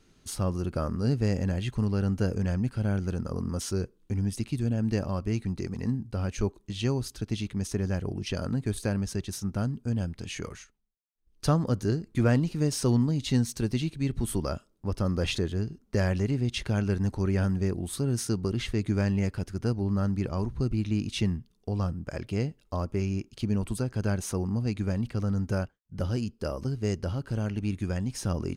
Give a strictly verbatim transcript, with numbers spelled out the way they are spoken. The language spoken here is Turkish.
Saldırganlığı ve enerji konularında önemli kararların alınması, önümüzdeki dönemde A B gündeminin daha çok jeostratejik meseleler olacağını göstermesi açısından önem taşıyor. Tam adı, güvenlik ve savunma için stratejik bir pusula, vatandaşları, değerleri ve çıkarlarını koruyan ve uluslararası barış ve güvenliğe katkıda bulunan bir Avrupa Birliği için olan belge, A B'yi iki bin otuza kadar savunma ve güvenlik alanında daha iddialı ve daha kararlı bir güvenlik sağlayıcı